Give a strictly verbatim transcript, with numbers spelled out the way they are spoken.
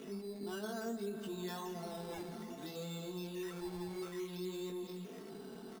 مالك يوم الدين